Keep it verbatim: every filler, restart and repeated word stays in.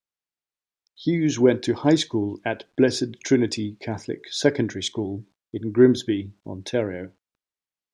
Hughes went to high school at Blessed Trinity Catholic Secondary School in Grimsby, Ontario.